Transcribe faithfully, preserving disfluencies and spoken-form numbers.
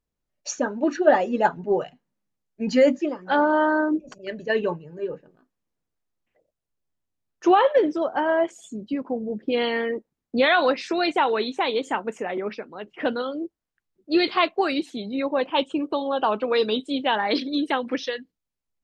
想不出来一两部哎。你觉得近两年、呃、这几年比较有名的有什么？专门做呃喜剧恐怖片，你要让我说一下，我一下也想不起来有什么，可能因为太过于喜剧或者太轻松了，导致我也没记下来，印象不深。